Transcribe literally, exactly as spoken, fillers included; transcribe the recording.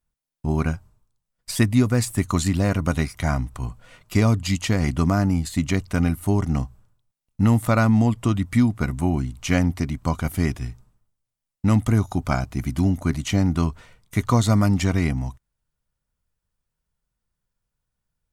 Ora, se Dio veste così l'erba del campo, che oggi c'è e domani si getta nel forno, non farà molto di più per voi, gente di poca fede? Non preoccupatevi dunque dicendo che cosa mangeremo,